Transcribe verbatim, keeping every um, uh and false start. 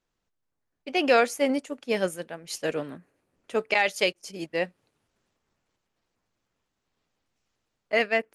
Bir de görselini çok iyi hazırlamışlar onun. Çok gerçekçiydi. Evet.